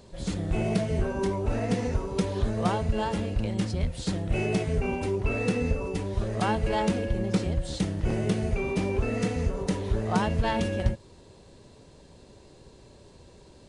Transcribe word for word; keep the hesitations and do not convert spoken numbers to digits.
Walk like an Egyptian. Walk like an Egyptian. Walk like an